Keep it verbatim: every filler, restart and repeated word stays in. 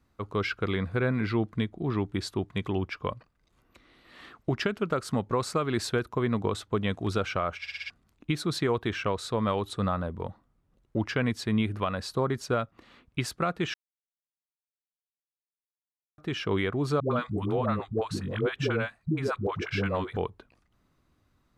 Škrlin Hren, župnik u župi Stupnik Lučko. U četvrtak smo proslavili svetkovinu Gospodnjeg uzašašća. Isus je otišao svome Ocu na nebo. Učenici njih dvanaestorica ispratiše u Jeruzalem u dvoranu posljednje večere i započeše novi put.